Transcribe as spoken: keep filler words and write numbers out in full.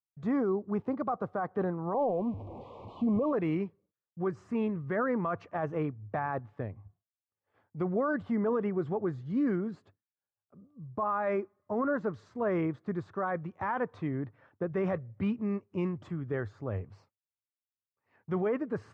do, we think about the fact that in Rome, humility was seen very much as a bad thing. The word humility was what was used by owners of slaves to describe the attitude that they had beaten into their slaves. The way that the